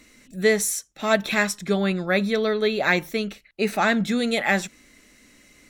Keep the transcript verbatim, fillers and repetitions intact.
this podcast going regularly. I think if I'm doing it as